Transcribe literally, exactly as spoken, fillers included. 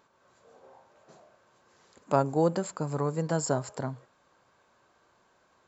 погода в коврове на завтра